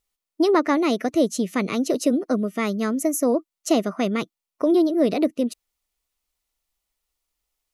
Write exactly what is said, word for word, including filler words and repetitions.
Những báo cáo này có thể chỉ phản ánh triệu chứng ở một vài nhóm dân số, trẻ và khỏe mạnh, cũng như những người đã được tiêm chủng.